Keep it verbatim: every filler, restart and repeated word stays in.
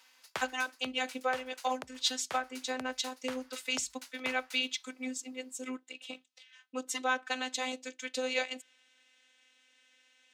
अगर आप इंडिया के बारे में और दिलचस्प बातें जानना चाहते हो तो फेसबुक पे मेरा पेज गुड न्यूज़ इंडियन ज़रूर देखें। मुझसे बात करना चाहें तो ट्विटर या